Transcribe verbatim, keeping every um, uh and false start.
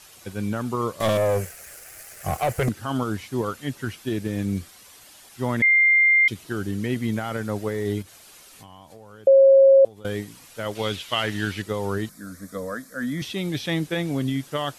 the number of uh, up-and-comers who are interested in joining security, maybe not in a way uh, or at they, that was five years ago or eight years ago. Are, are you seeing the same thing when you talk